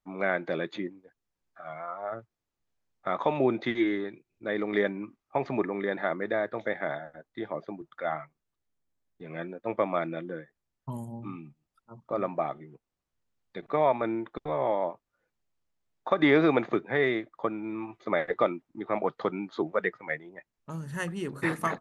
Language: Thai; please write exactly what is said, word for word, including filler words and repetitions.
ทำงานแต่ละชิ้นหาหาข้อมูลที่ในโรงเรียนห้องสมุดโรงเรียนหาไม่ได้ต้องไปหาที่หอสมุดกลางอย่างนั้นต้องประมาณนั้นเลยอ๋ออืมครับก็ลำบากอยู่แต่ก็มันก็ข้อดีก็คือมันฝึกให้คนสมัยก่อนมีความอดทนสูงกว่าเด็กสมัยนี้ไงเออใช่พี่คือฟัง